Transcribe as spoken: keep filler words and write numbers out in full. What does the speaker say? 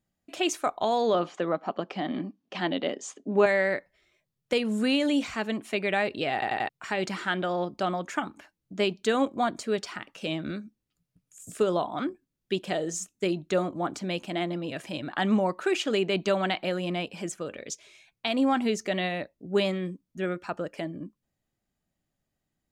case for all of the Republican candidates, where they really haven't figured out yet how to handle Donald Trump. They don't want to attack him full on because they don't want to make an enemy of him. And more crucially, they don't want to alienate his voters. Anyone who's going to win the Republican